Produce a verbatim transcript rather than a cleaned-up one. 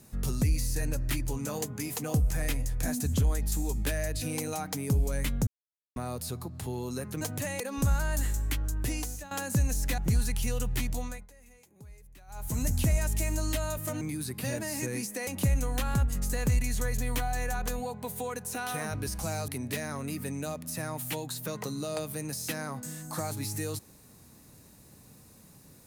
Police and the people, no beef, no pain. Passed the joint to a badge, he ain't locked me away. Out, took a pull, let them pay the mine. Peace signs in the sky. Music heal the people, make the hate wave die. From the chaos came the love, from the music head hippie stain came the rhyme. Steadities raised me right, I've been woke before the time. Cannabis clouds getting down, even uptown folks felt the love in the sound. Crosby, Stills